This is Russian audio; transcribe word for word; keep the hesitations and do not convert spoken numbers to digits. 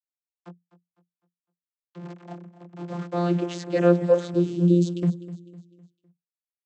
Морфологический разбор слов индийских.